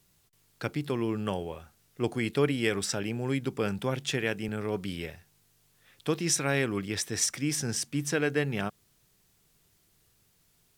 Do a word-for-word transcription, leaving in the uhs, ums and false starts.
Capitolul nouă. Locuitorii Ierusalimului după întoarcerea din robie. Tot Israelul este scris în spițele de neam